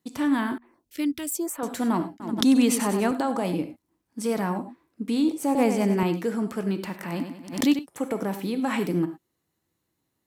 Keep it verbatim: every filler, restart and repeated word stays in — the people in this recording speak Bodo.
बिथाङा फेन्तासी सावथुनाव गिबि सारियाव दावगायो, जेराव बि जागायजेननाय गोहोमफोरनि थाखाय ट्रिक फट'ग्राफी बाहायदोंमोन।